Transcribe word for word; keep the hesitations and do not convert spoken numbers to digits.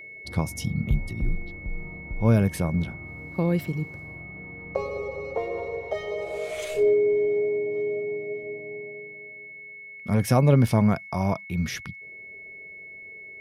Podcast-Team interviewt. Hoi Alexandra. Hoi Philipp. Alexandra, wir fangen an im Spital.